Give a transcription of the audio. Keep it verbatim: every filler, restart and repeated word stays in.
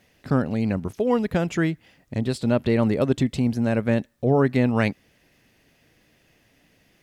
currently number four in the country. And just an update on the other two teams in that event. Oregon ranked